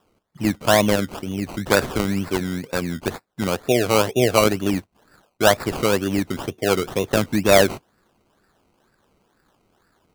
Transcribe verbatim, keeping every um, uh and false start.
leave comments and leave suggestions and, and just, you know, full, wholeheartedly watch the show every week and support it. So thank you guys.